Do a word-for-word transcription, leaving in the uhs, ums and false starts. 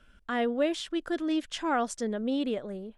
I wish we could leave Charleston immediately.